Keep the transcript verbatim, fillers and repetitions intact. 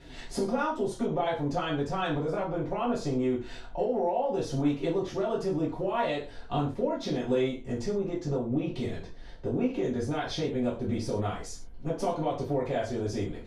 Some clouds will scoot by from time to time, but as I've been promising you, overall this week it looks relatively quiet, unfortunately, until we get to the weekend. The weekend is not shaping up to be so nice. Let's talk about the forecast here this evening.